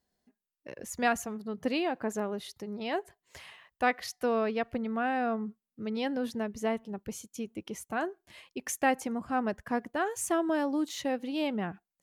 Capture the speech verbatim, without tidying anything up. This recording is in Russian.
э, с мясом внутри, оказалось, что нет. Так что я понимаю, мне нужно обязательно посетить Дагестан. И, кстати, Мухаммед, когда самое лучшее время